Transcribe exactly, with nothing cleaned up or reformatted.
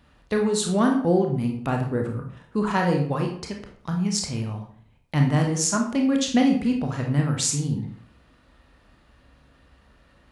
There was one old mink by the river who had a white tip on his tail, and that is something which many people have never seen.